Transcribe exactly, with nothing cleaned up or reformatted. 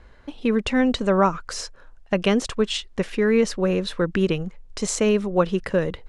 He returned to the rocks, against which the furious waves were beating, to save what he could.